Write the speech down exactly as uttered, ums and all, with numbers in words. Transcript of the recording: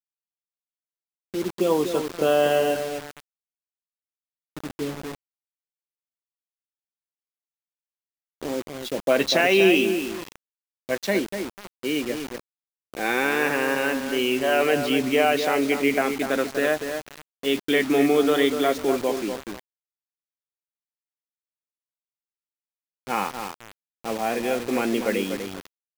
फिर क्या हो सकता है? अच्छा परछाई, परछाई ठीक है। हाँ हाँ देखा, मैं जीत गया। शाम की ट्रीट आपकी तरफ से है, एक प्लेट मोमोज और एक ग्लास कोल्ड कॉफी। हाँ अब हार गया तो माननी पड़ेगी।